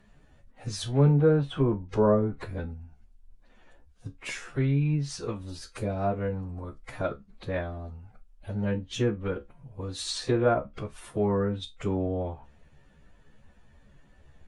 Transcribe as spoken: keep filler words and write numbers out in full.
His windows were broken. The trees of his garden were cut down, and a gibbet was set up before his door.